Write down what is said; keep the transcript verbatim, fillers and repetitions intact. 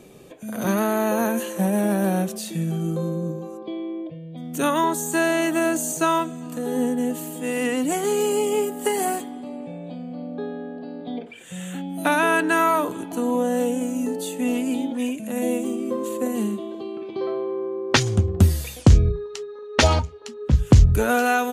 I have to. Don't say there's something if it ain't there. I know the way you treat me ain't fair. Girl, I